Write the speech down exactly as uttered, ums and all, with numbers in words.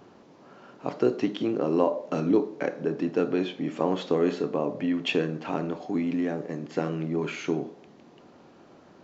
after taking A lot A Look At The Database We found stories about Bill Chen Tan Howe Liang and Zhang Youshuo